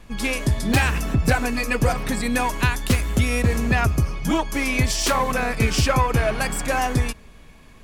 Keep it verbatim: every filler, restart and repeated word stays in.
Get nah, diamond in the rough, cause you know I can't get enough. We'll be a shoulder and shoulder like Scully.